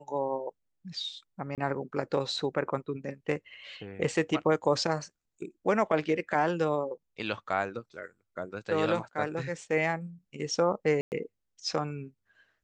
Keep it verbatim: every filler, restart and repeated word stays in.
pongo es también algún plato súper contundente. Sí. Ese Bueno, tipo de cosas. Y, bueno, cualquier caldo, y los caldos, claro, los caldos te todos ayudan los caldos bastante. que sean, y eso eh, son